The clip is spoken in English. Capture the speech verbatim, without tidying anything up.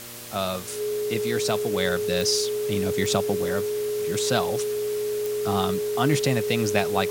of if you're self-aware of this, you know, if you're self-aware of yourself, um, understand the things that like